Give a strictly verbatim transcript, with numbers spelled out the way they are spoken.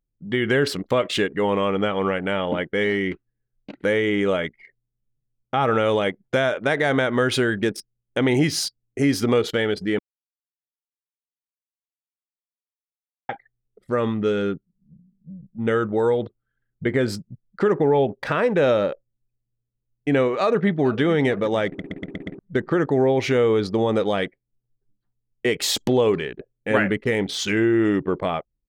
dude, there's some fuck shit going on in that one right now. Like they, they like, I don't know, like that, that guy, Matt Mercer gets, I mean, he's, he's the most famous D M from the nerd world, because Critical Role kind of, you know, other people were doing it, but like the Critical Role show is the one that like exploded and right. became super pop.